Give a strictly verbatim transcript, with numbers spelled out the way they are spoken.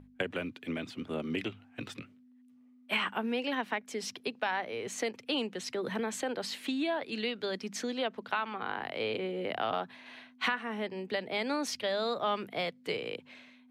heriblandt en mand, som hedder Mikkel Hansen. Ja, og Mikkel har faktisk ikke bare øh, sendt én besked. Han har sendt os fire i løbet af de tidligere programmer, øh, og her har han blandt andet skrevet om, at... Øh,